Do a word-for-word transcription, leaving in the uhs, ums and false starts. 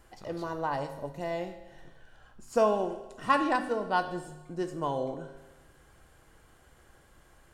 Talk in my life, okay? So how do y'all feel about this this mold?